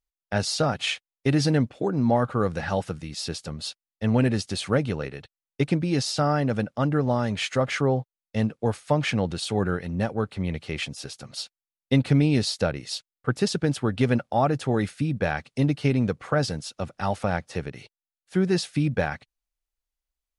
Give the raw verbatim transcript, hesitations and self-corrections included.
As such, it is an important marker of the health of these systems, and when it is dysregulated, it can be a sign of an underlying structural and or functional disorder in network communication systems. In Kamiya's studies, participants were given auditory feedback indicating the presence of alpha activity. Through this feedback,